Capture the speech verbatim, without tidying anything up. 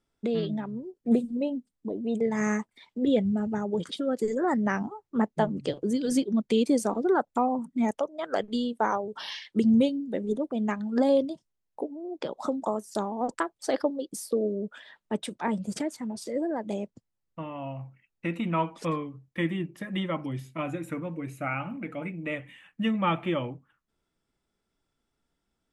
để ừ. ngắm bình minh, bởi vì là biển mà vào buổi trưa thì rất là nắng, mà tầm kiểu dịu dịu một tí thì gió rất là to, nên là tốt nhất là đi vào bình minh, bởi vì lúc ấy nắng lên ấy cũng kiểu không có gió, tóc sẽ không bị xù, và chụp ảnh thì chắc chắn nó sẽ rất là đẹp. Ờ, thế thì nó ờ, thế thì sẽ đi vào buổi à, dậy sớm vào buổi sáng để có hình đẹp. Nhưng mà kiểu